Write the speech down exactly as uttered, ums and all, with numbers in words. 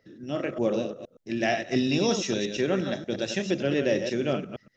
no recuerdo, la, el negocio de Chevron, la explotación petrolera de Chevron,